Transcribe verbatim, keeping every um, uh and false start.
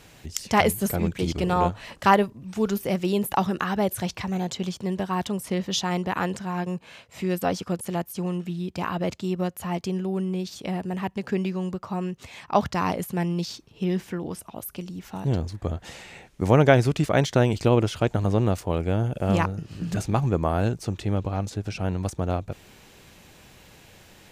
Da ist es üblich, genau. Oder? Gerade wo du es erwähnst, auch im Arbeitsrecht kann man natürlich einen Beratungshilfeschein beantragen für solche Konstellationen wie der Arbeitgeber zahlt den Lohn nicht, äh, man hat eine Kündigung bekommen. Auch da ist man nicht hilflos ausgeliefert. Ja, super. Wir wollen gar nicht so tief einsteigen. Ich glaube, das schreit nach einer Sonderfolge. Äh, ja. Das machen wir mal zum Thema Beratungshilfeschein und was man da